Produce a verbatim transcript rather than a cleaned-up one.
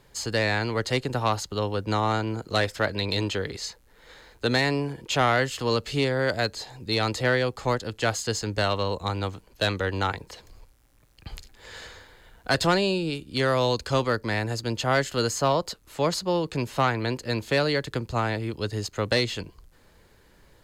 Sudan were taken to hospital with non-life-threatening injuries. The men charged will appear at the Ontario Court of Justice in Belleville on November ninth. A twenty-year-old Cobourg man has been charged with assault, forcible confinement, and failure to comply with his probation.